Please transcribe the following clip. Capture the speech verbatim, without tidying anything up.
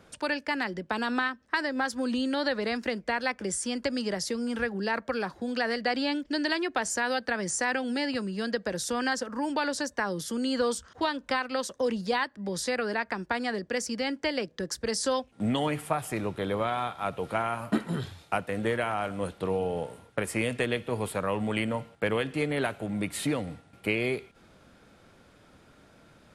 por el Canal de Panamá. Además, Mulino deberá enfrentar la creciente migración irregular por la jungla del Darién, donde el año pasado atravesaron medio millón de personas rumbo a los Estados Unidos. Juan Carlos Orillat, vocero de la campaña del presidente electo, expresó: no es fácil lo que le va a tocar atender a nuestro presidente electo José Raúl Mulino, pero él tiene la convicción que